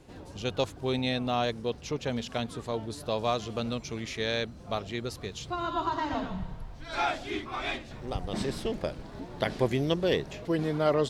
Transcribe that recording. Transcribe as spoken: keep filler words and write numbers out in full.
że to wpłynie na jakby odczucia mieszkańców Augustowa, że będą czuli się bardziej bezpiecznie. Dla nas jest super. Tak powinno być. Wpłynie na rozwój